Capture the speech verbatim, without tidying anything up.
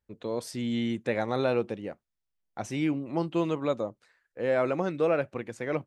Todo si te ganas la lotería. Así, un montón de plata. Eh, hablemos en dólares porque sé que los